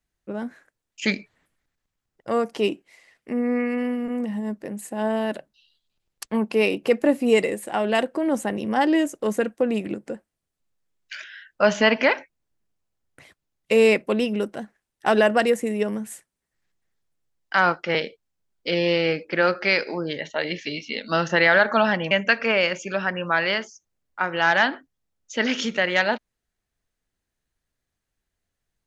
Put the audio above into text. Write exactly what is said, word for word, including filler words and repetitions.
¿verdad? Sí. Ok. Mm, déjame pensar. Ok, ¿qué prefieres? ¿Hablar con los animales o ser políglota? ¿O ser qué? Eh, políglota. Hablar varios idiomas. Ah, ok. Eh, creo que, uy, está difícil. Me gustaría hablar con los animales. Siento que si los animales hablaran, se les quitaría la...